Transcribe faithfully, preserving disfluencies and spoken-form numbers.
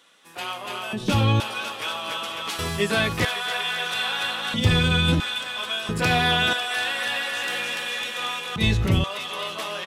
Is a